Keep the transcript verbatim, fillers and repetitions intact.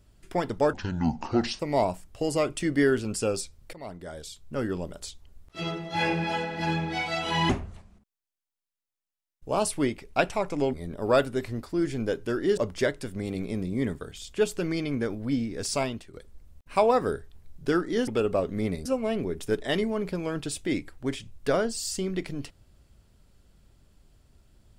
point, the bartender cuts them off, pulls out two beers, and says, "Come on, guys, know your limits." Last week, I talked a little and arrived at the conclusion that there is objective meaning in the universe, just the meaning that we assign to it. However, there is a bit about meaning. It's a language that anyone can learn to speak, which does seem to contain